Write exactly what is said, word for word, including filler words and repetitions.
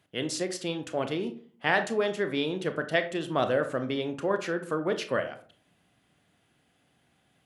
in sixteen twenty, had to intervene to protect his mother from being tortured for witchcraft.